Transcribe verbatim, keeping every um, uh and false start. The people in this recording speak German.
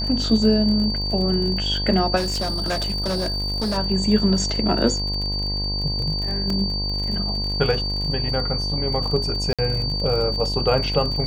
zu sind und genau, weil es ja ein relativ polarisierendes Thema ist. Ähm, genau. Vielleicht, Melina, kannst du mir mal kurz erzählen, äh, was so dein Standpunkt